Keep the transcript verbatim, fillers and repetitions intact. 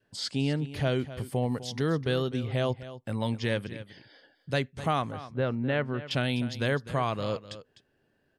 skin, coat, performance, durability, health, and longevity. They promise they'll never change their product